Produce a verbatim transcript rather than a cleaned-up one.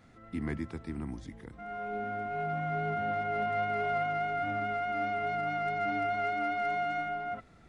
i meditativna muzika.